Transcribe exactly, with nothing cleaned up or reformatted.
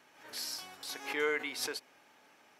security system.